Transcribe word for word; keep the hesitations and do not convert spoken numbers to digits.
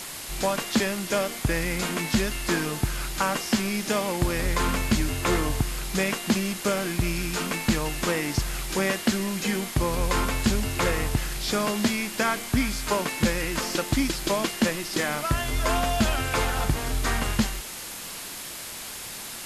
Watching the things you do, I see the way you grew. Make me believe your ways. Where do you go to play? Show me that peaceful place, a peaceful place, yeah.